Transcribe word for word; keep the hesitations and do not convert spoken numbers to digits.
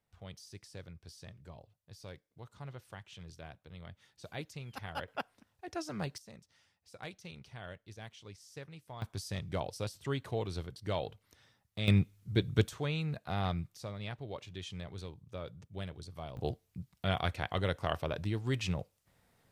zero point six seven percent gold. It's like, what kind of a fraction is that? But anyway, so eighteen karat, it doesn't make sense. So eighteen karat is actually seventy-five percent gold. So that's three quarters of its gold. And but between, um, so on the Apple Watch edition, that was a, the, when it was available. Uh, okay, I've got to clarify that. The original